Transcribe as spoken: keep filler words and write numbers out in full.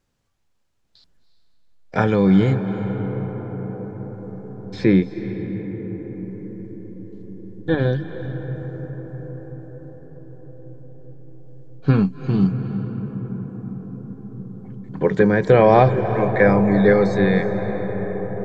¿A lo bien? Sí. Eh. Hmm, hmm. Por tema de trabajo, no queda muy lejos de,